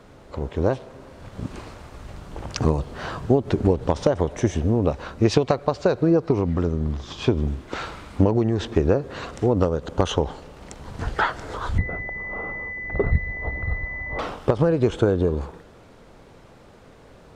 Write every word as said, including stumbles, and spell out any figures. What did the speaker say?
Круто, да? Вот. Вот, вот, поставь вот чуть-чуть, ну да. Если вот так поставить, ну я тоже, блин, все, могу не успеть, да? Вот, давай, пошел. Посмотрите, что я делаю.